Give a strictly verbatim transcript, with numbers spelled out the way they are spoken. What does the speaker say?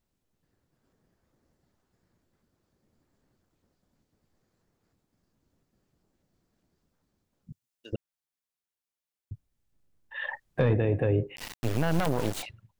对对对，嗯那那我以前